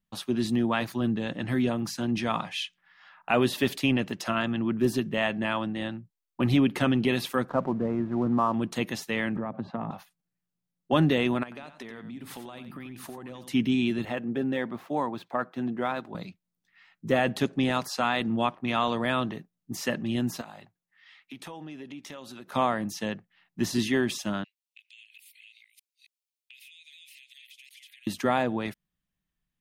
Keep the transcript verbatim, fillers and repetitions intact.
with his new wife, Linda, and her young son, Josh. I was fifteen at the time and would visit Dad now and then, when he would come and get us for a couple days or when Mom would take us there and drop us off. One day when I got there, a beautiful light green Ford L T D that hadn't been there before was parked in the driveway. Dad took me outside and walked me all around it and set me inside. He told me the details of the car and said, "This is yours, son." His driveway